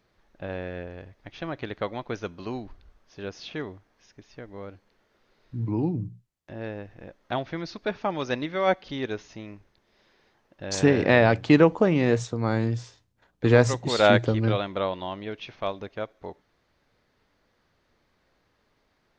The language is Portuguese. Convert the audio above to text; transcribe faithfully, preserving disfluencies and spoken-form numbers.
É... Como é que chama aquele que é alguma coisa Blue? Você já assistiu? Esqueci agora. Blue? É, é é um filme super famoso, é nível Akira, assim. Sei, é, É, Akira eu conheço, mas eu eu já vou procurar assisti aqui pra também. lembrar o nome e eu te falo daqui a pouco.